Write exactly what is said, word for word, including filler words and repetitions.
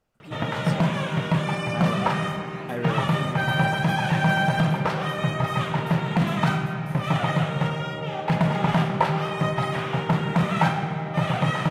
I really